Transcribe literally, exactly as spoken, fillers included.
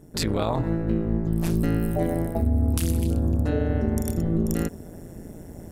too well.